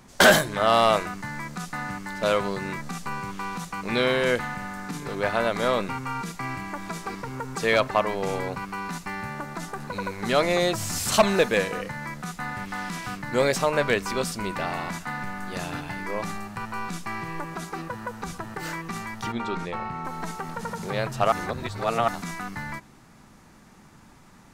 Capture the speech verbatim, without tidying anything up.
아, 자 여러분, 오늘 왜 하냐면 제가 바로 음, 명예 삼 레벨 명예 삼 레벨 찍었습니다. 이야, 이거 기분 좋네요. 그냥 잘하면 말랑하다.